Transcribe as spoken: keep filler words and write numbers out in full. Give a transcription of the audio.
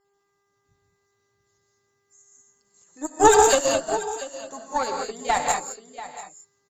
Любовь это тупой, блядь.